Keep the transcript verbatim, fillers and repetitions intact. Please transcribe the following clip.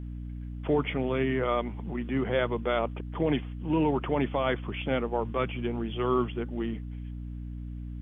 Fortunately, um, we do have about twenty, a little over twenty-five percent of our budget in reserves that we